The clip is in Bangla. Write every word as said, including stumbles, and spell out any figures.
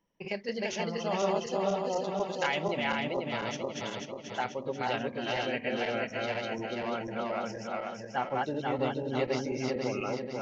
এক্ষেত্রে যেটা সহজ টাইম নেবে টাইম নেবে তারপর তো জানো কি তারপর যদি যেটা যেটা